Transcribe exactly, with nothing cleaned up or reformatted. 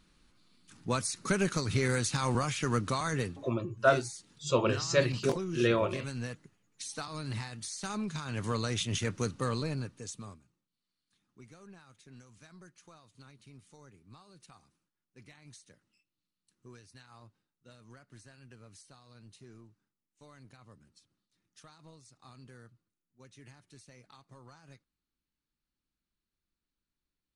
What's critical here is how Russia regarded documental sobre Sergio Leone. Given that Stalin had some kind of relationship with Berlin at this moment. We go now to November twelfth, nineteen forty. Molotov, the gangster, who is now the representative of Stalin to foreign governments, travels under what you'd have to say operatic